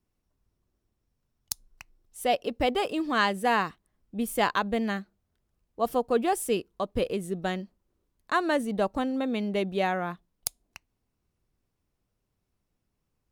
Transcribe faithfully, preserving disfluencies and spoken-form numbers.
Sɛ ipɛ dɛ ihu adze a, bisa Abena. Wɔfa kwadwo se ɔpɛ edziban. Amma dzi dɔkon memenda biara.